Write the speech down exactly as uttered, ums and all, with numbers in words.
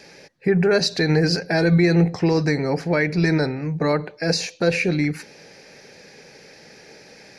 He dressed in his Arabian clothing of white linen brought especially for